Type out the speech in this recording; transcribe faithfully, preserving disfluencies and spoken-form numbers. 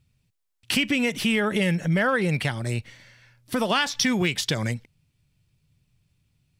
Keeping it here in Marion County for the last two weeks, Tony.